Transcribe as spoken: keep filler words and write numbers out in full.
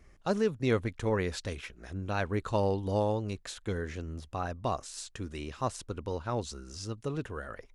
I lived near Victoria Station, and I recall long excursions by bus to the hospitable houses of the literary.